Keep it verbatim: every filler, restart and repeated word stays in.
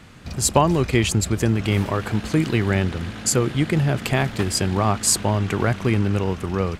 The spawn locations within the game are completely random, so you can have cactus and rocks spawn directly in the middle of the road.